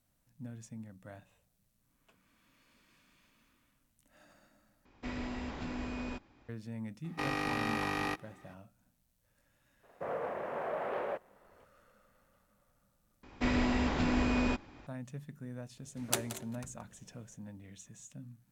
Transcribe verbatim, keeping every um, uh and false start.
Noticing your breath. Encouraging a deep breath in, deep breath out. Scientifically, that's just inviting some nice oxytocin into your system.